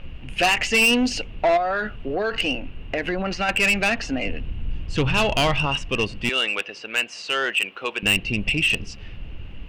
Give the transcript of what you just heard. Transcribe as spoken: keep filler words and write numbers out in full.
Vaccines are working. Everyone's not getting vaccinated. So how are hospitals dealing with this immense surge in COVID nineteen patients?